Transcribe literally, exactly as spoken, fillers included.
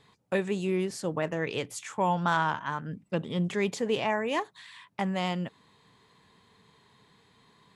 overuse or whether it's trauma, um, an injury to the area. And then